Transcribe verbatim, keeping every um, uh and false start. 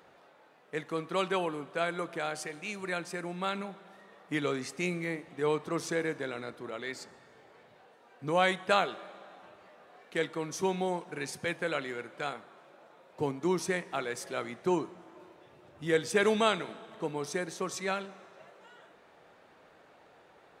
El control de voluntad es lo que hace libre al ser humano y lo distingue de otros seres de la naturaleza. No hay tal que el consumo respete la libertad, conduce a la esclavitud. Y el ser humano, como ser social,